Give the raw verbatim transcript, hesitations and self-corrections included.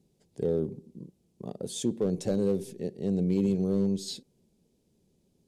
They're uh, super attentive in, in the meeting rooms.